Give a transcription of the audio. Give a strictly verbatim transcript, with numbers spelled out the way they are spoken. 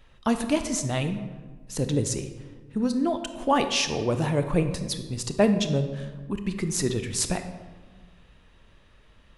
"I forget his name," said Lizzie, who was not quite sure whether her acquaintance with Mister Benjamin would be considered respect.